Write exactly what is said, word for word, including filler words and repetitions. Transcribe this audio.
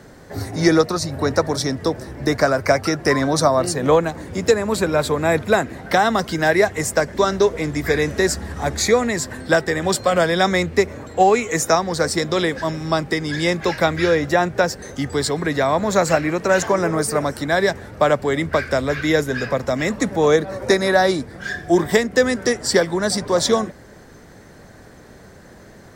y el otro cincuenta por ciento de Calarcá que tenemos a Barcelona y tenemos en la zona del plan. Cada maquinaria está actuando en diferentes acciones, la tenemos paralelamente. Hoy estábamos haciéndole mantenimiento, cambio de llantas y pues hombre, ya vamos a salir otra vez con la nuestra maquinaria para poder impactar las vías del departamento y poder tener ahí urgentemente si alguna situación